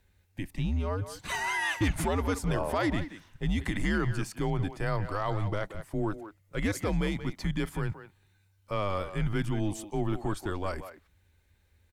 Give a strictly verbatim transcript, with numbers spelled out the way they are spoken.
fifteen yards in front of us, and they're fighting. And you could hear them just going to town, growling back and forth. I guess they'll mate with two different uh, individuals over the course of their life.